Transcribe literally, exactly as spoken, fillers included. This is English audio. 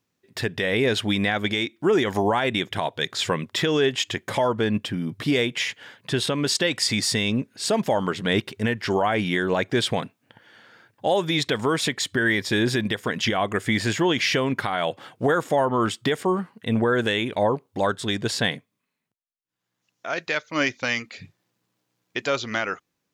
today as we navigate really a variety of topics, from tillage to carbon to pH to some mistakes he's seeing some farmers make in a dry year like this one. All of these diverse experiences in different geographies has really shown Kyle where farmers differ and where they are largely the same. I definitely think it doesn't matter